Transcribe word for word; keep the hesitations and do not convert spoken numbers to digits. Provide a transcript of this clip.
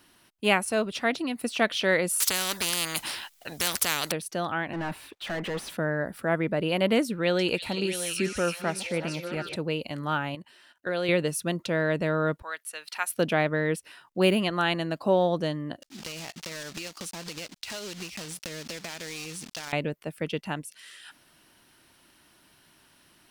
Yeah, so charging infrastructure is still being built out. There still aren't enough chargers for for everybody, and it is really it can be super frustrating if you have to wait in line. Earlier this winter, there were reports of Tesla drivers waiting in line in the cold, and they had, their vehicles had to get towed because their their batteries died with the frigid temps.